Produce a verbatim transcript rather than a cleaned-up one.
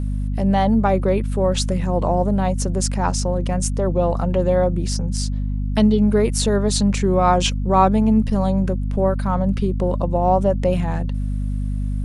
And then by great force they held all the knights of this castle against their will under their obeisance, and in great service and truage, robbing and pilling the poor common people of all that they had.